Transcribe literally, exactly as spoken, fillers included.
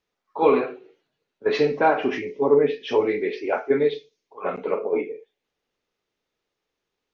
Kohler presenta sus informes sobre investigaciones con antropoides.